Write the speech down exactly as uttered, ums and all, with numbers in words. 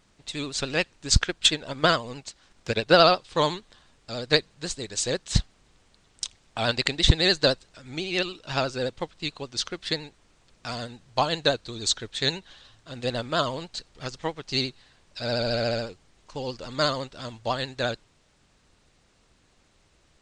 to select description amount da, da, da, from uh, that, this data set, and the condition is that meal has a property called description, and bind that to description, and then amount has a property uh, called amount, and bind that